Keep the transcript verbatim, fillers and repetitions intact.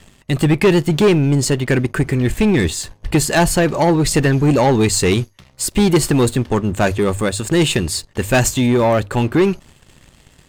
And to be good at the game means that you gotta be quick on your fingers, because as I've always said and will always say, speed is the most important factor of Rise of Nations. The faster you are at conquering,